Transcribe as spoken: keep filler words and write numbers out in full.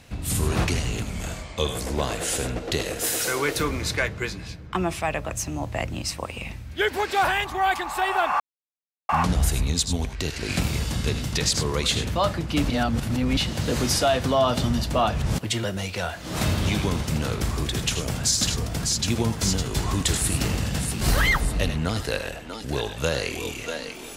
For a game of life and death. So we're talking escaped prisoners? I'm afraid I've got some more bad news for you. You put your hands where I can see them! Nothing is more deadly than desperation. If I could give you um, a wish that would save lives on this boat, would you let me go? You won't know who to trust. trust. You won't know who to fear. And neither will they.